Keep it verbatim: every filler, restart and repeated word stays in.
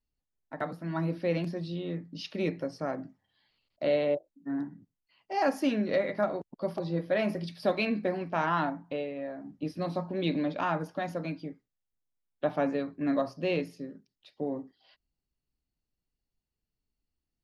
Acaba sendo uma referência de escrita, sabe? É, é assim, é, aquela- o que eu falo de referência, que tipo, se alguém me perguntar, ah, é, isso não só comigo, mas ah, você conhece alguém que para fazer um negócio desse? Tipo,